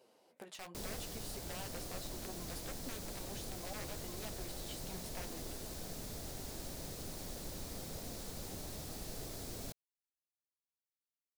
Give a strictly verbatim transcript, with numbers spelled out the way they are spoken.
Причем точки всегда достаточно труднодоступные, потому что ну, это не туристические места.